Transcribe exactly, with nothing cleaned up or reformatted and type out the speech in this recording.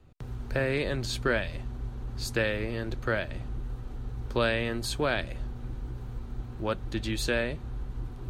Pay and spray, stay and pray, play and sway. What did you say?